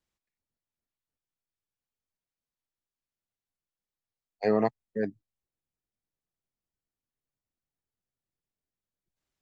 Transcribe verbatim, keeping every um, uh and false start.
ايوه انا فاهم.